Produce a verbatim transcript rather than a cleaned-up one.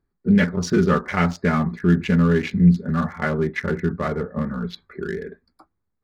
The necklaces are passed down through generations and are highly treasured by their owners, period.